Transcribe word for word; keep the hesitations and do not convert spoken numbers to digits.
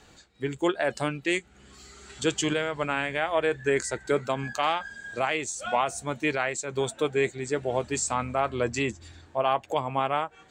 बिल्कुल एथेंटिक जो चूल्हे में बनाया गया। और ये देख सकते हो दम का राइस, बासमती राइस है दोस्तों, देख लीजिए बहुत ही शानदार लजीज। और आपको हमारा